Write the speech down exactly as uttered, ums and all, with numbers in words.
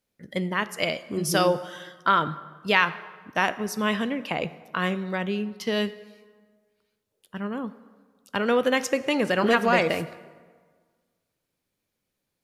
and that's it. Mm-hmm. And so, um, yeah, that was my one hundred K. I'm ready to, I don't know. I don't know what the next big thing is. I don't Live have a life. big thing.